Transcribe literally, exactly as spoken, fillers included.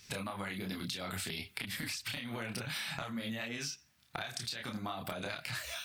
they're not very good with geography. Can you explain where the Armenia is? I have to check on the map. I